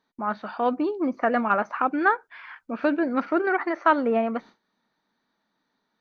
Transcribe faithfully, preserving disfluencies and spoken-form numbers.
مع صحابي نسلم على اصحابنا. المفروض المفروض نروح نصلي يعني، بس